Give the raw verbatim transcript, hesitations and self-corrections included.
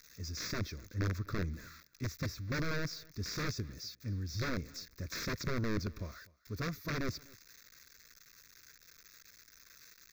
is essential in overcoming them. It's this readiness, decisiveness, and resilience that sets Marines apart. With our fighting